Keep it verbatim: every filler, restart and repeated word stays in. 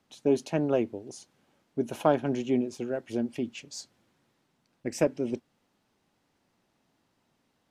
to those ten labels with the five hundred units that represent features, except that the